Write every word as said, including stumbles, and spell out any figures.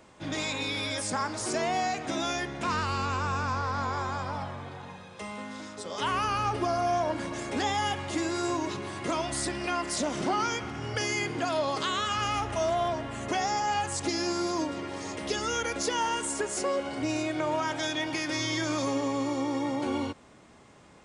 It's time to say goodbye. So I won't let you close enough to hurt me. No, I won't rescue you to just to me. No, I couldn't give you